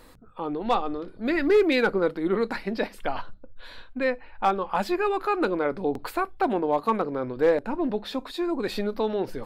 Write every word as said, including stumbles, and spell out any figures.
あの、まあ、あの、目、目見えなくなるといろいろ大変じゃないですか。で、あの、味がわかんなくなると腐ったものわかんなくなるので、多分僕食中毒で死ぬと思うんですよ。